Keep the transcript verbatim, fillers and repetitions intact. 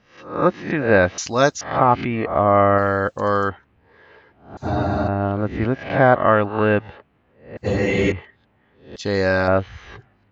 let's do this. Let's copy our, or, uh, let's see, let's cat our lib a J S